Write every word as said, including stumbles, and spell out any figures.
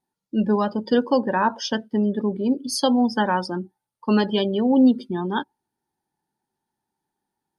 Była to tylko gra przed tym drugim i sobą zarazem, komedia nieunikniona